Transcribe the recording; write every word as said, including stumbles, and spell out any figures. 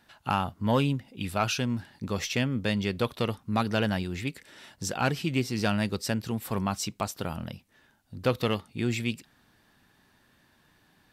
A moim i waszym gościem będzie dr Magdalena Jóźwik z Archidiecezjalnego Centrum Formacji Pastoralnej. Doktor Jóźwik